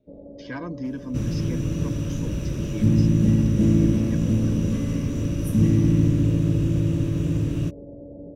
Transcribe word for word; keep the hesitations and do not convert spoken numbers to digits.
Het garanderen van de bescherming van persoonsgegevens.